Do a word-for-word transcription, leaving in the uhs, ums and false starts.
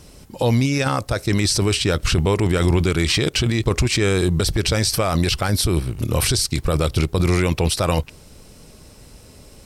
omija takie miejscowości jak Przyborów, jak Rude Rysie, czyli poczucie bezpieczeństwa mieszkańców, no wszystkich, prawda, którzy podróżują tą starą